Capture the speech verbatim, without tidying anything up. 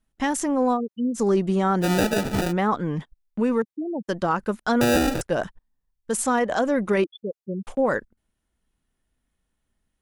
Passing along easily beyond another mountain, we were soon at the dock of Unalaska, beside other great ships in port.